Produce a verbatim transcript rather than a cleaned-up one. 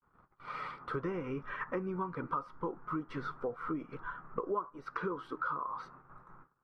Today, anyone can pass boat bridges for free, but one is closed to cars.